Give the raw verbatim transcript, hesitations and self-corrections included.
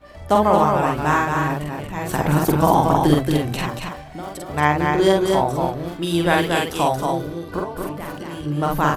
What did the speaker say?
ต้องระวังอะไรบ้างนะคะแพทย์สาธารณสุขก็ออกมาเตือนเตือนค่ะนอกจากนั้นเรื่องของมีรายละเอียดของโรคมาฝาก